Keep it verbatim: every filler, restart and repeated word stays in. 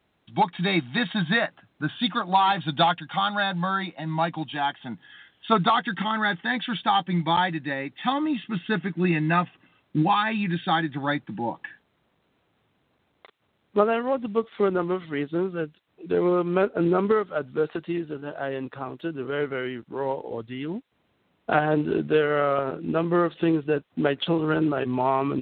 His book today, This Is It, The Secret Lives of Doctor Conrad Murray and Michael Jackson. So, Doctor Conrad, thanks for stopping by today. Tell me specifically enough why you decided to write the book. Well, I wrote the book for a number of reasons. That there were a number of adversities that I encountered, a very, very raw ordeal. And there are a number of things that my children, my mom, and